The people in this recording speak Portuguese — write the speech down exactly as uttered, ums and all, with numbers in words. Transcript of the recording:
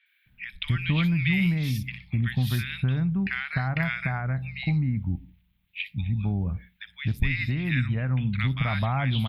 Retorno de um mês, ele conversando cara a cara comigo, de boa. Depois dele vieram do trabalho